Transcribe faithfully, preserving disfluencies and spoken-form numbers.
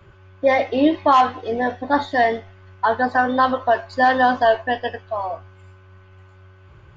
They are involved in the production of astronomical journals and periodicals.